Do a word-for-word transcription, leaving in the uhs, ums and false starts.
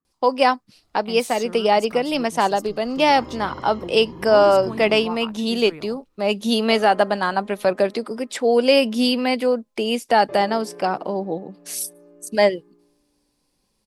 हो गया। अब ये and सारी stir as तैयारी कर ली, consomme मसाला भी बन गया है अपना। consistente. अब एक What is a, going on कढ़ाई में watch घी लेती Israel? हूँ। मैं घी में ज्यादा बनाना प्रेफर करती हूँ, क्योंकि छोले घी में जो टेस्ट आता है ना उसका, ओहो, स्मेल।